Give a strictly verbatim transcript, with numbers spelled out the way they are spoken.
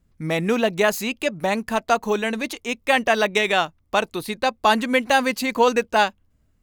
ਮੈਨੂੰ ਲੱਗਿਆ ਸੀ ਕਿ ਬੈਂਕ ਖਾਤਾ ਖੋਲ੍ਹਣ ਵਿੱਚ ਇੱਕ ਘੰਟਾ ਲੱਗੇਗਾ ਪਰ ਤੁਸੀਂ ਤਾਂ ਪੰਜ ਮਿੰਟਾਂ ਵਿੱਚ ਹੀ ਖੋਲ੍ਹ ਦਿੱਤਾ।